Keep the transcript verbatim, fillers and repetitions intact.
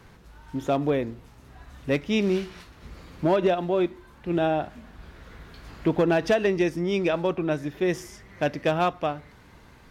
Msambweni. Lakini moja ambayo tuna tuko na challenges nyingi ambazo tunaziface katika hapa